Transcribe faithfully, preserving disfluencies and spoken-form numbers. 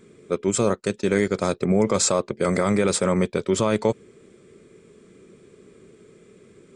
et U S A raketilöögiga taheti muuhulgas saata Pyongyangile sõnumit, et U S A ei kohtu